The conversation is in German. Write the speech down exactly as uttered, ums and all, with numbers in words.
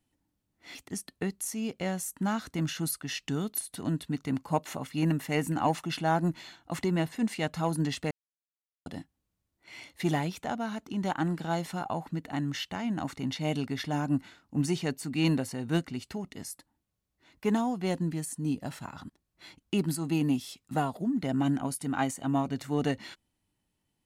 Ist Ötzi erst nach dem Schuss gestürzt und mit dem Kopf auf jenem Felsen aufgeschlagen, auf dem er fünf Jahrtausende später wurde? Vielleicht aber hat ihn der Angreifer auch mit einem Stein auf den Schädel geschlagen, um sicherzugehen, dass er wirklich tot ist. Genau werden wir es nie erfahren. Ebenso wenig, warum der Mann aus dem Eis ermordet wurde